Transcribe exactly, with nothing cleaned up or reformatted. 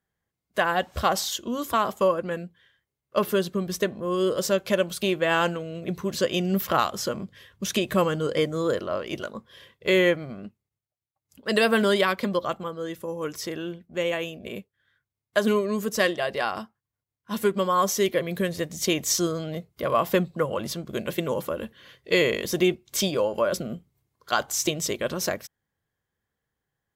der er et pres udefra for, at man opfører sig på en bestemt måde, og så kan der måske være nogle impulser indenfra, som måske kommer noget andet, eller et eller andet. Øhm, men det er i hvert fald noget, jeg har kæmpet ret meget med i forhold til, hvad jeg egentlig... Altså nu, nu fortalte jeg, at jeg har følt mig meget sikker i min kønsidentitet, siden jeg var femten år, og ligesom begyndte at finde ord for det. Øh, så det er ti år, hvor jeg sådan ret stensikkert har sagt,